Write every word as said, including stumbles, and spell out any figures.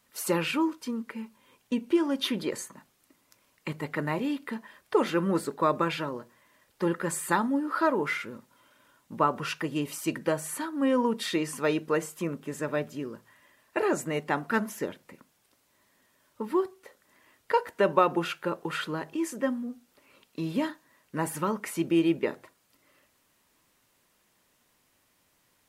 вся желтенькая, и пела чудесно. Эта канарейка тоже музыку обожала, только самую хорошую. Бабушка ей всегда самые лучшие свои пластинки заводила, разные там концерты. Вот как-то бабушка ушла из дому, и я назвал к себе ребят.